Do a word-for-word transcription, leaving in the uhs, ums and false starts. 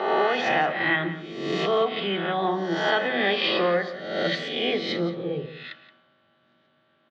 Boys Out and located along the southern lake shores of Ski Esopus.